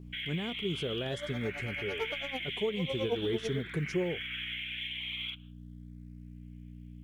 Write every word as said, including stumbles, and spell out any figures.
Monopolies are lasting or temporary, according to the duration of control.